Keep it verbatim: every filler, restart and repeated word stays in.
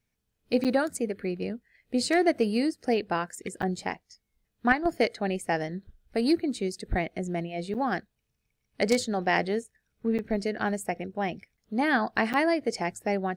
If you don't see the preview, be sure that the Use Plate box is unchecked. Mine will fit twenty-seven, but you can choose to print as many as you want. Additional badges will be printed on a second blank. Now I highlight the text that I want